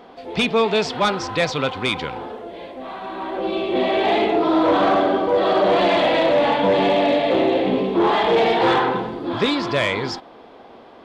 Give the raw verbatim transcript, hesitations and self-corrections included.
people this once desolate region. These days,